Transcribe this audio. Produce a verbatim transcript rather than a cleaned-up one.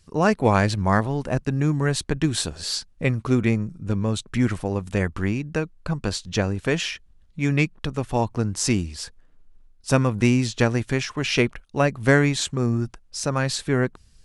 likewise marveled at the numerous Pedusas, including the most beautiful of their breed, the compass jellyfish, unique to the Falkland Seas. Some of these jellyfish were shaped like very smooth, semi-spheric